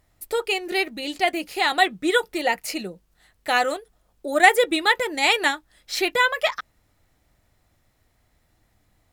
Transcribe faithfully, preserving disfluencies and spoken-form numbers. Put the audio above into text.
স্বাস্থ্যকেন্দ্রের বিলটা দেখে আমার বিরক্তি লাগছিল, কারণ ওরা যে বীমাটা নেয় না সেটা আমাকে